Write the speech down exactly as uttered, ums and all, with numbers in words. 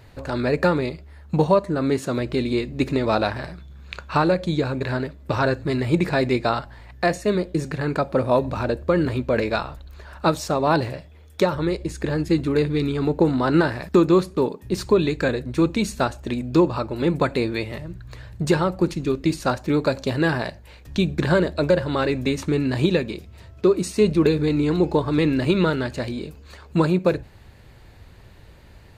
America में बहुत लंबे समय के लिए दिखने वाला है। हालांकि यह ग्रहण भारत में नहीं दिखाई देगा, ऐसे में इस ग्रहण का प्रभाव भारत पर नहीं पड़ेगा। अब सवाल है, क्या हमें इस ग्रहण से जुड़े हुए नियमों को मानना है? तो दोस्तों, इसको लेकर ज्योतिष शास्त्री दो भागों में बटे हुए हैं। जहां कुछ ज्योतिष शास्त्रियों का कहना है कि ग्रहण अगर हमारे देश में नहीं लगे तो इससे जुड़े हुए नियमों को हमें नहीं मानना चाहिए। वहीं पर